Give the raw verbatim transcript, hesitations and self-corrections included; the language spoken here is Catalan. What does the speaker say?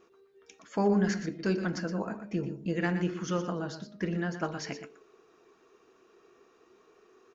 Fou un escriptor i pensador actiu i gran difusor de les doctrines de la secta.